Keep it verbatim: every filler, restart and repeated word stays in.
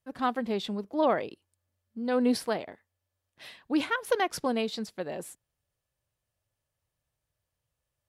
the confrontation with Glory. No new Slayer. We have some explanations for this.